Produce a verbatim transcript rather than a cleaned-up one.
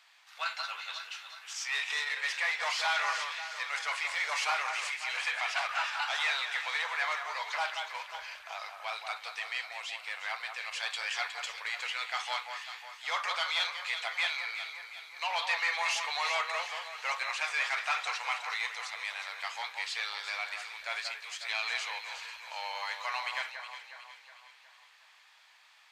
¿Cuántas habrías hecho? Sí, es que, es que hay dos aros, en nuestro oficio hay dos aros difíciles de pasar. Hay el que podríamos llamar burocrático, al cual tanto tememos y que realmente nos ha hecho dejar muchos proyectos en el cajón, y otro también que también no lo tememos como el otro, pero que nos hace dejar tantos o más proyectos también en el cajón, que es el de las dificultades industriales o, o económicas.